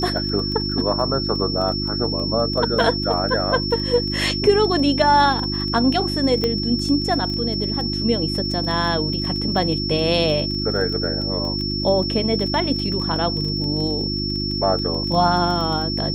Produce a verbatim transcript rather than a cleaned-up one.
야, 그 그거 하면서도 나 가슴 얼마나 떨렸는지 아냐? 그러고 네가 안경 쓴 애들, 눈 진짜 나쁜 애들 한 두 명 있었잖아. 우리 같은 반일 때. 그래 그래. 어. 어, 걔네들 빨리 뒤로 가라고 그러고. 맞아. 와, 나